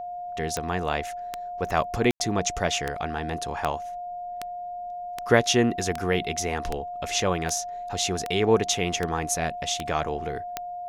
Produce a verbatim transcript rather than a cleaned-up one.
of my life without putting too much pressure on my mental health. Gretchen is a great example of showing us how she was able to change her mindset as she got older.